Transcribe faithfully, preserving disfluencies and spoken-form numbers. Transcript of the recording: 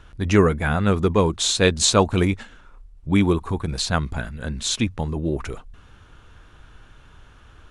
The juragan of the boat said sulkily, "We will cook in the sampan and sleep on the water."